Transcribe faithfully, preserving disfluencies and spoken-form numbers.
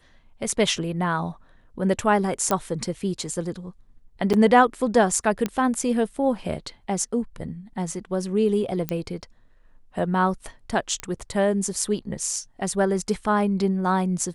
especially now, when the twilight softened her features a little, and in the doubtful dusk I could fancy her forehead as open as it was really elevated, her mouth touched with turns of sweetness as well as defined in lines of